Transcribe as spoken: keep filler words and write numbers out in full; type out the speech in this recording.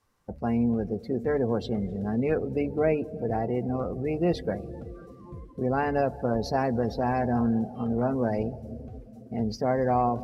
a plane with a two thirty horse engine. I knew it would be great, but I didn't know it would be this great. We lined up uh, side by side on, on the runway and started off